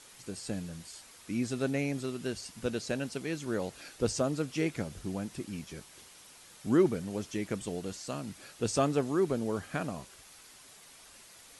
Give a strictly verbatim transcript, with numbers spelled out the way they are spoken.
descendants. These are the names of the, the descendants of Israel, the sons of Jacob who went to Egypt. Reuben was Jacob's oldest son. The sons of Reuben were Hanok,